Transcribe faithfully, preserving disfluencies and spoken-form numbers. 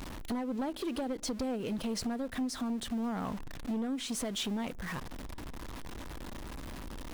And I would like you to get it today in case Mother comes home tomorrow. You know she said she might, perhaps.